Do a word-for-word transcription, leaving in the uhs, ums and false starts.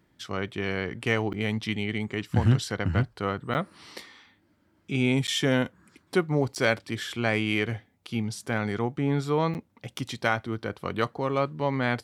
vagy geoengineering egy fontos uh-huh, szerepet uh-huh. tölt be. És uh, több módszert is leír Kim Stanley Robinson, egy kicsit átültetve a gyakorlatba, mert